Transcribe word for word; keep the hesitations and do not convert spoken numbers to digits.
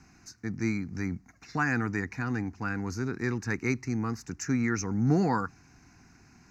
the, the plan or the accounting plan was that it'll take eighteen months to two years or more